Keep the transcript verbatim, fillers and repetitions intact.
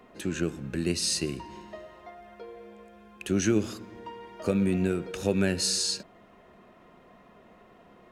toujours blessé, toujours comme une promesse.